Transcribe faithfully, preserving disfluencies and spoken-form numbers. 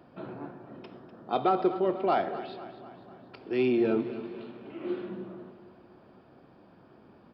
About the four flyers. The... Um,